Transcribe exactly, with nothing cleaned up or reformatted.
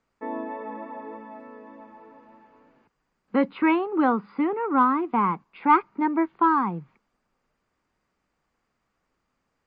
The train will soon arrive at track number five.